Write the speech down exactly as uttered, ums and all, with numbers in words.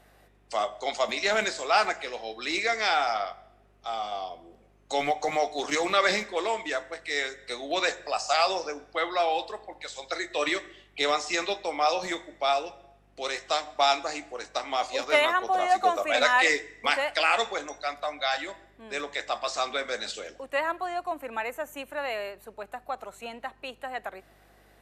fa, con familias venezolanas que los obligan a, a como, como ocurrió una vez en Colombia, pues que, que hubo desplazados de un pueblo a otro porque son territorios que van siendo tomados y ocupados por estas bandas y por estas mafias del narcotráfico. De manera que más usted, claro pues nos canta un gallo mm. de lo que está pasando en Venezuela. ¿Ustedes han podido confirmar esa cifra de supuestas cuatrocientas pistas de aterrizaje?